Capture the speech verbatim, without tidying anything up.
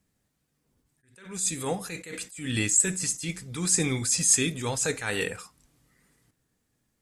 Le tableau suivant récapitule les statistiques d'Ousseynou Cissé durant sa carrière.